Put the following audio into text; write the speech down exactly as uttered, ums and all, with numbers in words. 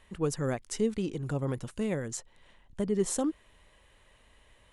was her activity in government affairs that it is some